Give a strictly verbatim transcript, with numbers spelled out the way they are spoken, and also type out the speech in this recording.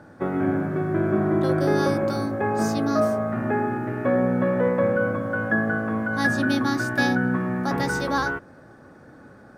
ログアウトします。はじめまして、私は